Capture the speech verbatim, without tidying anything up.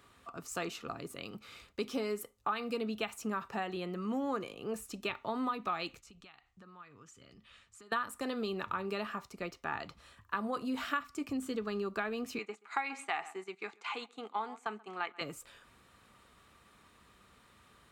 of socializing, because I'm going to be getting up early in the mornings to get on my bike to get the miles in. So that's going to mean that I'm going to have to go to bed. And what you have to consider when you're going through this process is if you're taking on something like this,